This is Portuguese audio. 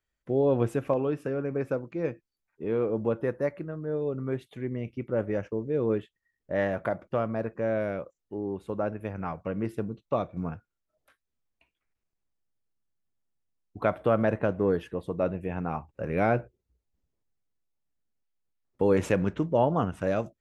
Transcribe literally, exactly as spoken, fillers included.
Pô, você falou isso aí, eu lembrei, sabe o quê? Eu, eu botei até aqui no meu, no meu streaming aqui pra ver, acho que eu vou ver hoje. É, o Capitão América, o Soldado Invernal. Pra mim isso é muito top, mano. O Capitão América dois, que é o Soldado Invernal, tá ligado? Pô, esse é muito bom, mano. Isso aí é